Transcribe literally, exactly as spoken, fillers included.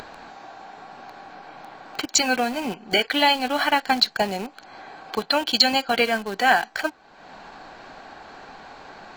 특징으로는 넥라인으로 하락한 주가는 보통 기존의 거래량보다 큰